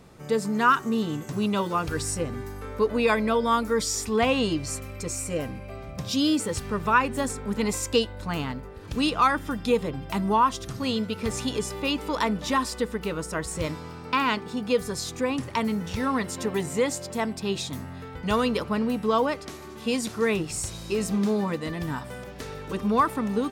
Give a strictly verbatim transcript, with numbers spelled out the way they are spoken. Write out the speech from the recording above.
does not mean we no longer sin, but we are no longer slaves to sin. Jesus provides us with an escape plan. We are forgiven and washed clean because He is faithful and just to forgive us our sin, and He gives us strength and endurance to resist temptation, knowing that when we blow it, His grace is more than enough. With more from Luke